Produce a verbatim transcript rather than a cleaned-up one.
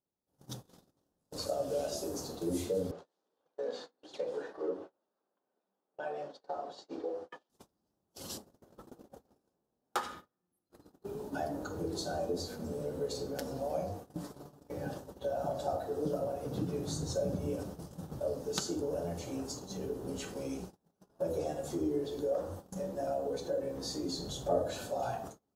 It's our best institution. This distinguished group. My name is Thomas Siebel. I'm a computer scientist from the University of Illinois, and uh, I'll talk a little. I want to introduce this idea of the Siebel Energy Institute, which we began a few years ago, and now we're starting to see some sparks fly.